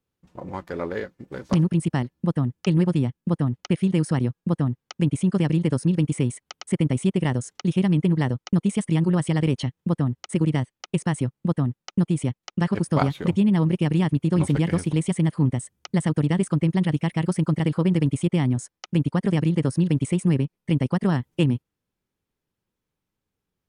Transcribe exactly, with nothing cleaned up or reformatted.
Vamos a que la lea completa. Menú principal, botón, el nuevo día, botón, perfil de usuario, botón, veinticinco de abril de dos mil veintiséis, setenta y siete grados, ligeramente nublado, noticias triángulo hacia la derecha, botón, seguridad, espacio, botón, noticia, bajo custodia, espacio. Detienen a hombre que habría admitido no incendiar dos iglesias en Adjuntas. Las autoridades contemplan radicar cargos en contra del joven de veintisiete años, veinticuatro de abril de dos mil veintiséis, nueve treinta y cuatro a eme